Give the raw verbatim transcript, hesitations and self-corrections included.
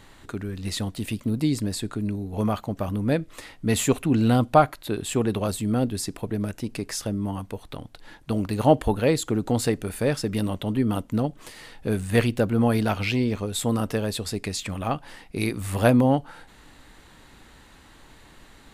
que le, les scientifiques nous disent, mais ce que nous remarquons par nous-mêmes, mais surtout l'impact sur les droits humains de ces problématiques extrêmement importantes. Donc des grands progrès. Ce que le Conseil peut faire, c'est bien entendu maintenant euh, véritablement élargir son intérêt sur ces questions-là et vraiment